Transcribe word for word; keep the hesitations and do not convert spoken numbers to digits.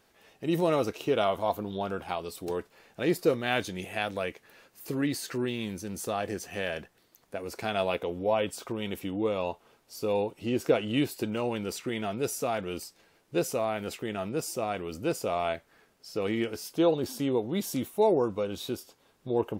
And even when I was a kid, I've often wondered how this worked. And I used to imagine he had like three screens inside his head. That was kind of like a wide screen, if you will. So he just got used to knowing the screen on this side was this eye, and the screen on this side was this eye. So he still only see what we see forward, but it's just more